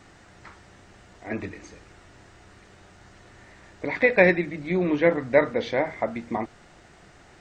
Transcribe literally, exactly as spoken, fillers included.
عند الإنسان. في الحقيقة هذه الفيديو مجرد دردشة حبيت معكم